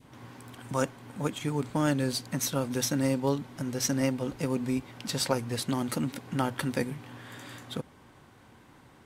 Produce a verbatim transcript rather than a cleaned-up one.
But what you would find is, instead of this enabled and this enabled, it would be just like this, non-conf not configured.